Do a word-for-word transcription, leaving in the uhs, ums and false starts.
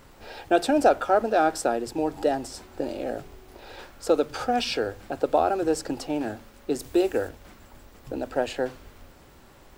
Now it turns out carbon dioxide is more dense than air. So the pressure at the bottom of this container is bigger than the pressure